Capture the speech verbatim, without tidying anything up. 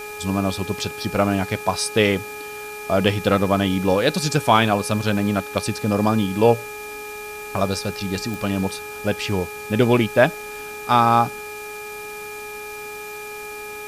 To znamená, jsou to předpřipravené nějaké pasty, dehydratované jídlo. Je to sice fajn, ale samozřejmě není na klasické normální jídlo, ale ve své třídě si úplně moc lepšího nedovolíte. A